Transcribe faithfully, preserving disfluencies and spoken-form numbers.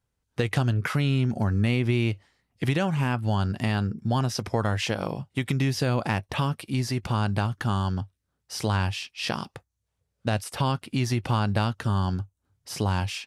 They come in cream or navy. If you don't have one and want to support our show, you can do so at talkeasypod.com slash shop. That's talkeasypod.com slash